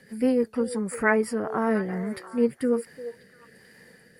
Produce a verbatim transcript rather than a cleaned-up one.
Vehicles on Fraser Island need to avoid